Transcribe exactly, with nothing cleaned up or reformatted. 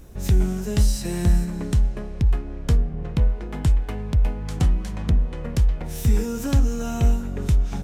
through the sand. Feel the love